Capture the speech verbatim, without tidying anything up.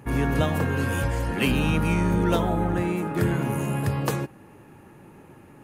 you lonely, leave you lonely, girl.